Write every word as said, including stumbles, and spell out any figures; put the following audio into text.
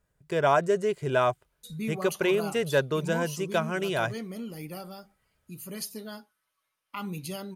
हिक राॼ जे ख़िलाफ़ हिक प्रेम जे जदोजहद जी कहाणी आहे।